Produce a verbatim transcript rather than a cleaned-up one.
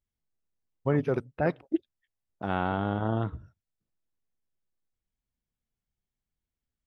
Monitor táctil. Ah,